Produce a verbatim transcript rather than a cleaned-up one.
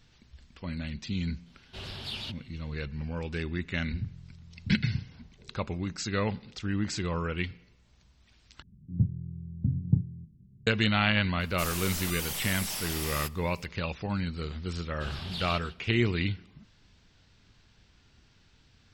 twenty nineteen. You know, we had Memorial Day weekend a couple of weeks ago, three weeks ago already. Debbie and I and my daughter Lindsay, we had a chance to uh, go out to California to visit our daughter Kaylee.